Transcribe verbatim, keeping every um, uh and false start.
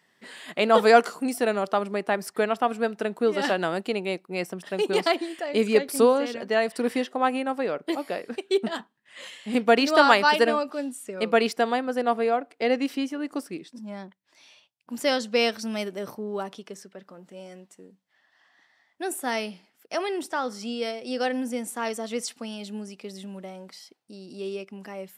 Em Nova Iorque reconheceram nós, estávamos meio Times Square, nós estávamos mesmo tranquilos, yeah. achar, não, aqui ninguém conhece, estamos tranquilos. Yeah, e havia pessoas a tirarem fotografias como aqui em Nova Iorque. Ok. Yeah. Em Paris no também. Havaí fizeram... não aconteceu. Em Paris também, mas em Nova Iorque era difícil e conseguiste. Yeah. Comecei aos berros no meio da rua, a Kika super contente. Não sei, é uma nostalgia e agora nos ensaios às vezes põem as músicas dos Morangos e, e aí é que me cai a